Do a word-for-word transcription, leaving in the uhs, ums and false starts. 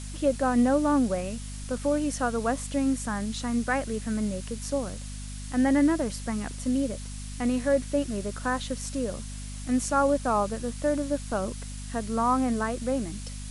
He had gone no long way before he saw the westering sun shine brightly from a naked sword, and then another sprang up to meet it, and he heard faintly the clash of steel, and saw withal that the third of the folk had long and light raiment,